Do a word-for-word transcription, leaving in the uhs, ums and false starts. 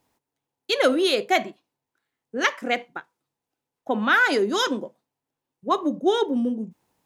ina wi'e kadi Lac Retba ko maayo yoɗngo, wabu goobu mungu